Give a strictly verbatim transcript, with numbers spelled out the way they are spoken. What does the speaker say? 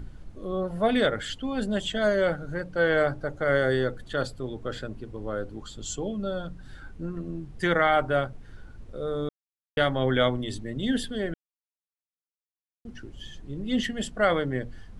Э, Валера, што азначае гэтая такая, як часта ў Лукашэнкі бывае, двухсэнсоўная м, тырада? Э, Я, маўляў, не змяніў свае іншымі справамі